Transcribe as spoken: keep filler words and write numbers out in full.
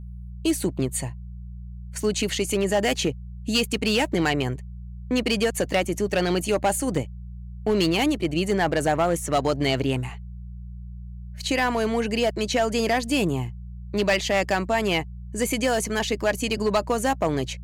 и супница. В случившейся незадаче есть и приятный момент. Не придется тратить утро на мытье посуды. У меня непредвиденно образовалось свободное время. Вчера мой муж Гри отмечал день рождения. Небольшая компания засиделась в нашей квартире глубоко за полночь